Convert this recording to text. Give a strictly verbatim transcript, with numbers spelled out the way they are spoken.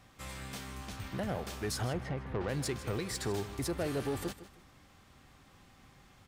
Now, this high-tech forensic police tool is available for